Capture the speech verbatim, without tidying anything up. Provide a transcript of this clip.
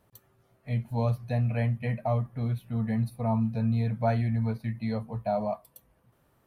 It was then rented out to students from the nearby University of Ottawa.